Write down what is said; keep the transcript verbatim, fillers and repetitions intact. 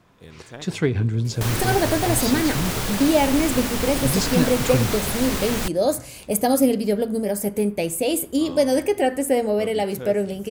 to three hundred seventy. Estamos de cuenta la semana, viernes veintitrés de septiembre del dos mil veintidós. Estamos en el videoblog número setenta y seis. Y bueno, ¿de qué trata este de mover el avispero en LinkedIn?